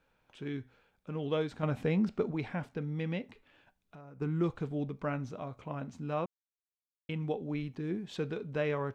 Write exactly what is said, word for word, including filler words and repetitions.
to and all those kind of things, but we have to mimic uh, the look of all the brands that our clients love in what we do so that they are